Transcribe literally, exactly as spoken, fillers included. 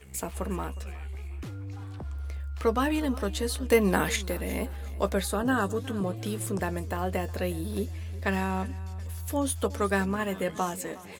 s-a format. Probabil în procesul de naștere, o persoană a avut un motiv fundamental de a trăi, care a fost o programare de bază